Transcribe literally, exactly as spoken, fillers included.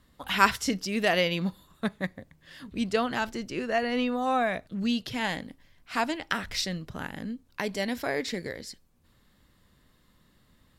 have to do that anymore. We don't have to do that anymore. We can have an action plan, identify our triggers,